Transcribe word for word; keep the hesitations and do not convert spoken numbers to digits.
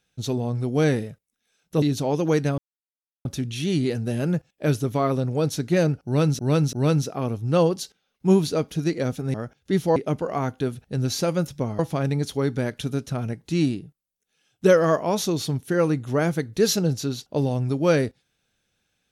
along the way. The is all the way down to G, and then, as the violin once again runs, runs, runs out of notes, moves up to the F and the R before the upper octave in the seventh bar, finding its way back to the tonic D. There are also some fairly graphic dissonances along the way.